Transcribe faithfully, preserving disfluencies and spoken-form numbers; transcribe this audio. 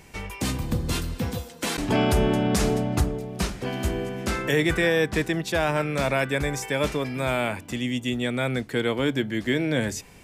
Эгете тетимчахан радионын стега тодна телевидениянан көрөгөйдү бүгүн